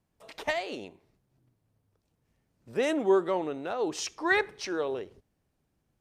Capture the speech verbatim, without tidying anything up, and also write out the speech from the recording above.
came, then we're going to know scripturally